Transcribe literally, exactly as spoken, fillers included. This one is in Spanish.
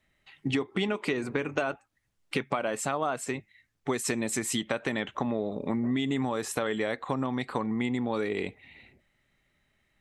Yo opino que es verdad que para esa base pues se necesita tener como un mínimo de estabilidad económica, un mínimo de,